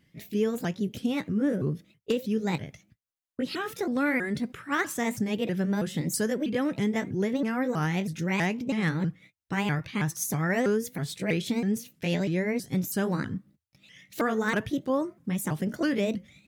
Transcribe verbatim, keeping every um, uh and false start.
It feels like you can't move if you let it. We have to learn to process negative emotions so that we don't end up living our lives dragged down by our past sorrows, frustrations, failures, and so on. For a lot of people, myself included,